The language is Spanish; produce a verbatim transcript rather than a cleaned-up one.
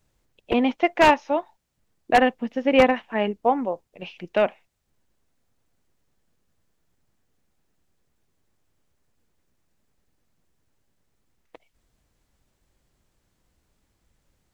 En este caso, la respuesta sería Rafael Pombo, el escritor.